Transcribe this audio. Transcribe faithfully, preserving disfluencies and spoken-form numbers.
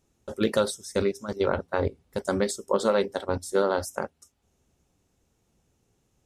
S'aplica el socialisme llibertari, que també suposa la intervenció de l'Estat.